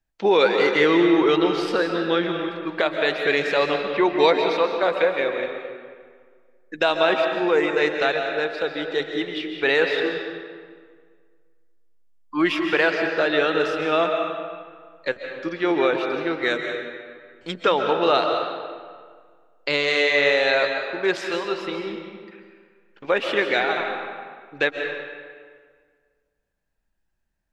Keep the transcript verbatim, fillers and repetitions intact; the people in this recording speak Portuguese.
Pô, eu, eu não sei, não manjo muito do café diferencial não, porque eu gosto só do café mesmo, hein? Ainda mais tu aí na Itália, tu deve saber que aquele expresso, o expresso italiano assim, ó, é tudo que eu gosto, tudo que eu quero. Então, vamos lá. É, começando assim, tu vai chegar, deve,